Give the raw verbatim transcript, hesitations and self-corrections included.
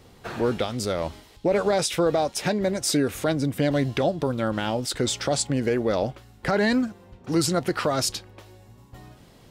we're donezo. Let it rest for about ten minutes so your friends and family don't burn their mouths, because trust me, they will. Cut in, loosen up the crust,